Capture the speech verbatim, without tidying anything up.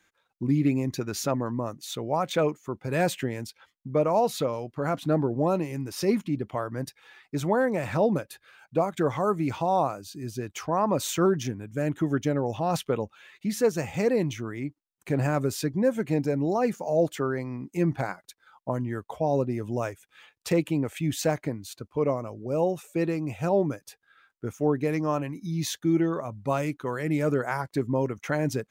leading into the summer months. So watch out for pedestrians, but also perhaps number one in the safety department is wearing a helmet. Doctor Harvey Hawes is a trauma surgeon at Vancouver General Hospital. He says a head injury can have a significant and life-altering impact on your quality of life. Taking a few seconds to put on a well-fitting helmet before getting on an e-scooter, a bike, or any other active mode of transit